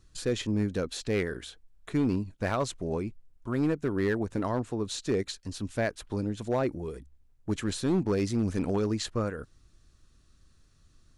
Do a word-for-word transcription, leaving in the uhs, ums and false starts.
Session moved upstairs, Cooney, the houseboy, bringing up the rear with an armful of sticks and some fat splinters of lightwood, which were soon blazing with an oily sputter.